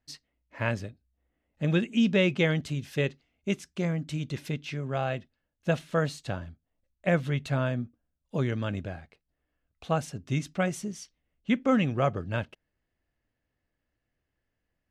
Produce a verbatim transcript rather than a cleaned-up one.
has it. And with eBay Guaranteed Fit, it's guaranteed to fit your ride the first time, every time, or your money back. Plus, at these prices, you're burning rubber, not